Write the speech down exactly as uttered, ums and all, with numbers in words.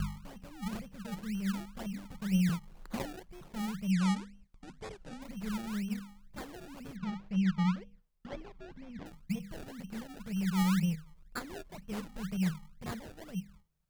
పటం భారతదేశంలోని కర్ణాటకలోని అమరావతి సమీపంలోని ఉత్తర కన్నడ జిల్లాలోని కల్లరమలి ఘాట్ సమీపంలో కొల్లాపూర్ నుండి ముప్పై రెండు కిలోమీటర్ల దూరంలో అమృత పేరు పెట్టిన ప్రభావం